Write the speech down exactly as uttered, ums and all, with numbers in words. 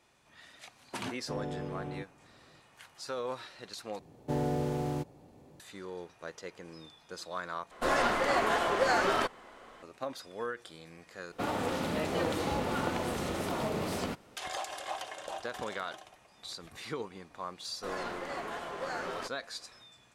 Diesel engine, mind you. So it just won't fuel by taking this line off. The pump's working because definitely got some fuel being pumped. So what's next?